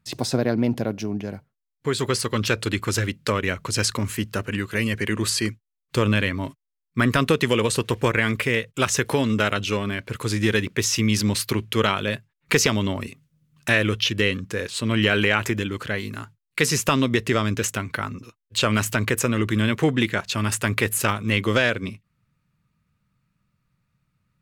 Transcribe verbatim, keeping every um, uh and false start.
si possa realmente raggiungere. Poi su questo concetto di cos'è vittoria, cos'è sconfitta per gli ucraini e per i russi torneremo. Ma intanto ti volevo sottoporre anche la seconda ragione, per così dire, di pessimismo strutturale, che siamo noi. È l'Occidente, sono gli alleati dell'Ucraina, che si stanno obiettivamente stancando. C'è una stanchezza nell'opinione pubblica, c'è una stanchezza nei governi.